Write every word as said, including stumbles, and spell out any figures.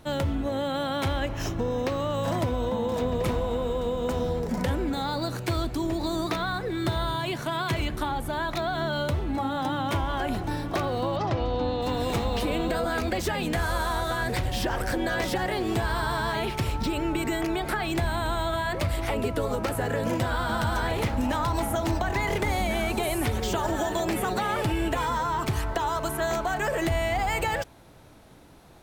Даналықты туғылған айқай қазағым ай. Кең далаңдай жайнаған жарқына жарың ай. Еңбегіңмен қайнаған әнге толы базарың ай. Намысым бар бермеген жау қолын салғанда, табысы бар үрлеген